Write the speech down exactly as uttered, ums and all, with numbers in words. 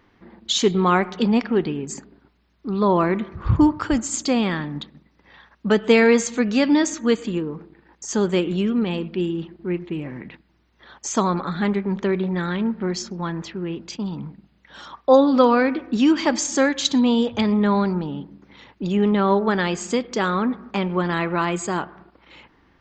should mark iniquities. Lord, who could stand? But there is forgiveness with you, so that you may be revered. Psalm one thirty-nine, verse one through eighteen. O Lord, you have searched me and known me. You know when I sit down and when I rise up.